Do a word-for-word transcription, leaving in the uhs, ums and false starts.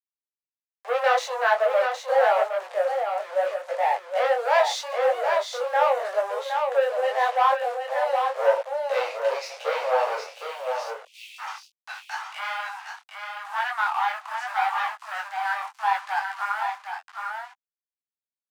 We know she's not gonna make the playoffs because we're ready for that. Unless she, unless she knows that when she put in that water, in that water. Hey, Casey K wants it. In one of my articles, I read for American Flag dot com.